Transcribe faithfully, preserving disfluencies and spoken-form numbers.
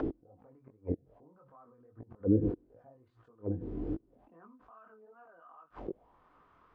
படிக்கிறீங்க, உங்கள் பார்வையில் எப்படிப்பட்டது? ஹாரிஸ் சொல்லுங்கள். என் பார்வையில்